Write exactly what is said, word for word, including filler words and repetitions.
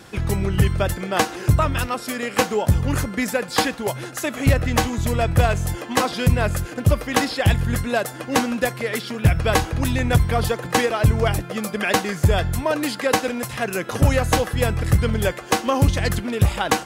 لكم واللي فات مات طمع ناصيري غدوه ونخبي زاد الشتوى صيف حياتي ندوزو لاباس مع جناس نطفي اللي شاعل في البلاد ومن داك يعيشوا العباد ولينا بكاجه كبيره الواحد يندم على اللي زاد مانيش قادر نتحرك خويا سفيان تخدم لك ماهوش عجبني الحال